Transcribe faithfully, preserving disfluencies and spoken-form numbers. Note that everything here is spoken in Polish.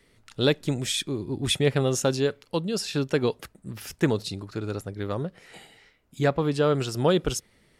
lekkim uś- uśmiechem na zasadzie odniosę się do tego w, w tym odcinku, który teraz nagrywamy. Ja powiedziałem, że z mojej perspektywy